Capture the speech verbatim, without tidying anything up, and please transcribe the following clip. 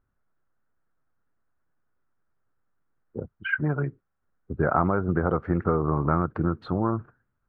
Das ist schwierig. Der Ameisenbär hat auf jeden Fall so eine lange, dünne Zunge.